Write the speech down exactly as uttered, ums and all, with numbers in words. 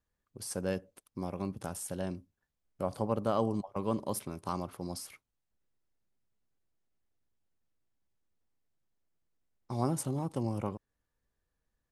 والسادات، المهرجان بتاع السلام. يعتبر ده أول مهرجان أصلا اتعمل في مصر. هو أنا سمعت مهرجان.